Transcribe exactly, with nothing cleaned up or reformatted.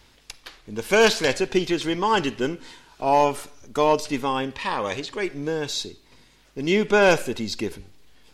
In the first letter, Peter's reminded them of God's divine power, his great mercy, the new birth that he's given,